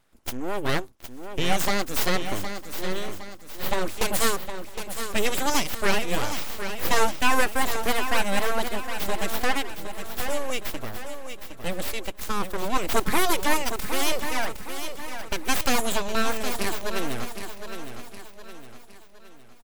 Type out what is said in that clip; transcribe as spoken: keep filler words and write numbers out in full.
Well, he has on to something. So, but he was released, right? Yeah. So, now referring to the Friday, when they started two weeks ago, they received a call from a woman. So, apparently during the time period that this guy was allowed to just living there,